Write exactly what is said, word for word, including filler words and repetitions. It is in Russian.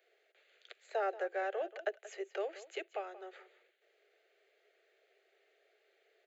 Сад-огород от цветов Степанов.